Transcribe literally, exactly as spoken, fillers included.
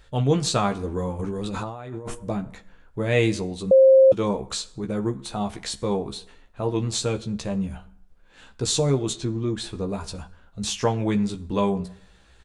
On one side of the road rose a high, rough bank, where hazels and oaks, with their roots half exposed, held uncertain tenure. The soil was too loose for the latter, and strong winds had blown.